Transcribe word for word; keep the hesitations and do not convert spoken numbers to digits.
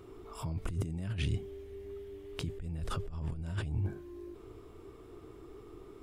rempli d'énergie qui pénètre par vos narines.